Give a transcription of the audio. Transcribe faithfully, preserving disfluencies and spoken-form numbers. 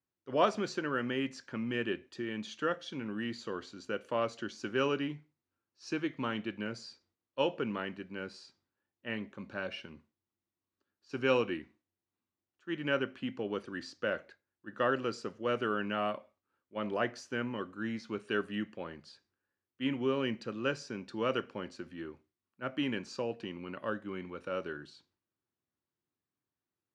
The Wasma Center remains committed to instruction and resources that foster civility, civic-mindedness, open-mindedness, and compassion. Civility, treating other people with respect, regardless of whether or not one likes them or agrees with their viewpoints. Being willing to listen to other points of view, not being insulting when arguing with others.